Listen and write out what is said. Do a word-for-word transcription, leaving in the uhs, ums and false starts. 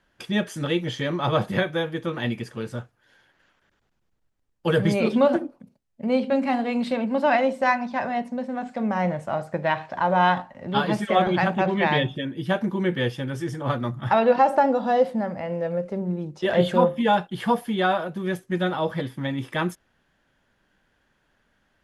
Knirps, ein Regenschirm, aber der, der wird dann einiges größer. Oder bist Nee, du? ich muss, nee, ich bin kein Regenschirm. Ich muss auch ehrlich sagen, ich habe mir jetzt ein bisschen was Gemeines ausgedacht, aber Ah, du ist in hast ja Ordnung, noch ich ein hatte paar Fragen. Gummibärchen. Ich hatte ein Gummibärchen, das ist in Ordnung. Aber du hast dann geholfen am Ende mit dem Lied. Ja, ich hoffe Also, ja, ich hoffe ja, du wirst mir dann auch helfen, wenn ich ganz